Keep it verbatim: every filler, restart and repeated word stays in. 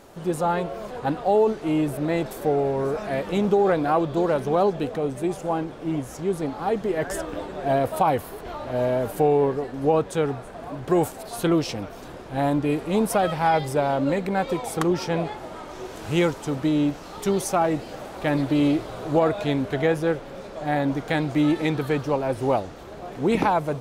design, and all is made for uh, indoor and outdoor as well, because this one is using I P X five uh, for waterproof solution, and the inside has a magnetic solution here to be two sides can be working together and can be individual as well. We have a